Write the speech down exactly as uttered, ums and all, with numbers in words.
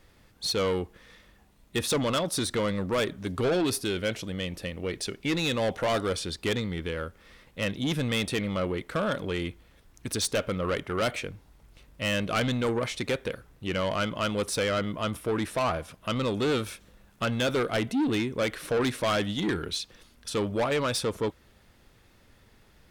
So if someone else is going, right, the goal is to eventually maintain weight. So any and all progress is getting me there. And even maintaining my weight currently, it's a step in the right direction. And I'm in no rush to get there. You know, I'm, I'm let's say I'm, I'm forty-five. I'm going to live another, ideally, like forty-five years. So why am I so focused?